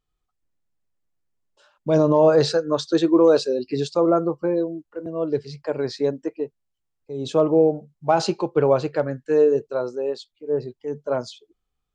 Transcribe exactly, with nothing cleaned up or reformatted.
Bueno, no, ese, no estoy seguro de ese. Del que yo estoy hablando fue de un premio Nobel de Física reciente que, que hizo algo básico, pero básicamente detrás de eso quiere decir que trans-